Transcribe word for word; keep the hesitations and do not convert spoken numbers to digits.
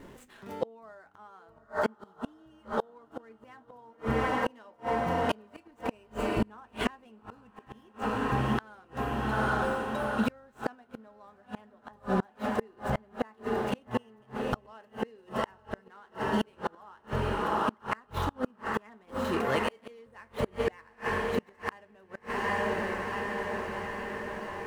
or um, an E D, or, for example, you know, in Ezeku's case, not having food to eat, um, your stomach can no longer handle as much food. And in fact, taking a lot of food after not eating a lot can actually damage you. Like, it is actually bad to just out of nowhere.